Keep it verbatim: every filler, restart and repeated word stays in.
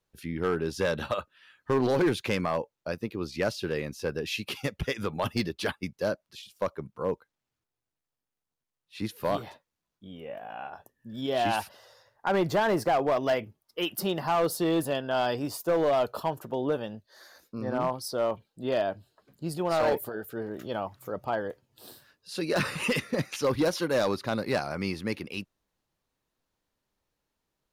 if you heard, is that uh, her lawyers came out, I think it was yesterday, and said that she can't pay the money to Johnny Depp. She's fucking broke. She's fucked. Yeah. Yeah. She's... I mean, Johnny's got, what, like eighteen houses, and uh, he's still uh, comfortable living, mm-hmm. you know? So, yeah. He's doing all so, right for, for, you know, for a pirate. So, yeah. so, yesterday I was kind of, yeah, I mean, he's making eight.